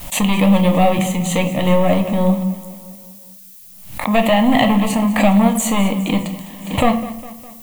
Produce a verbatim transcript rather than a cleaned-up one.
så ligger hun jo bare i sin seng og laver ikke noget. Hvordan er du ligesom kommet til et punkt,